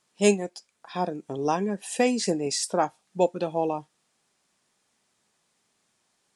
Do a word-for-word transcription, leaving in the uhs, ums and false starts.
Hinget harren in lange finzenisstraf boppe de holle.